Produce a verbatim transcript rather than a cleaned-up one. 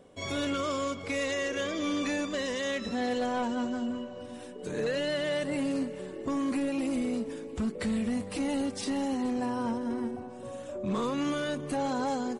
के रंग में ढला तेरी उंगली पकड़ के चला ममता